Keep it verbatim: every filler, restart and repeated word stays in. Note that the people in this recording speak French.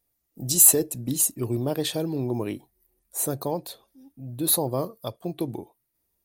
dix-sept BIS rue Maréchal Montgomery, cinquante, deux cent vingt à Pontaubault